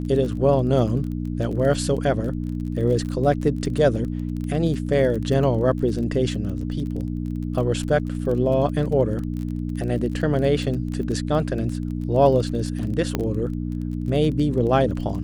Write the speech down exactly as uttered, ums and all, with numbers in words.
It is well known that wheresoever there is collected together any fair general representation of the people, a respect for law and order, and a determination to discountenance lawlessness and disorder may be relied upon.